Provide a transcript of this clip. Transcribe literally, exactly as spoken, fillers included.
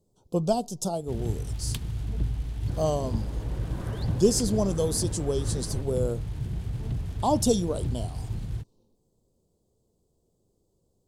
But back to Tiger Woods. Um, this is one of those situations to where I'll tell you right now,